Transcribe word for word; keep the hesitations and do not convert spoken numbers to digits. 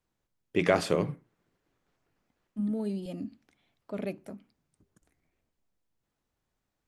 Picasso. Muy bien, correcto.